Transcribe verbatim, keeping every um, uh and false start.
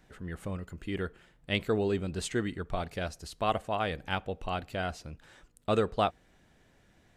from your phone or computer. Anchor will even distribute your podcast to Spotify and Apple Podcasts and other platforms.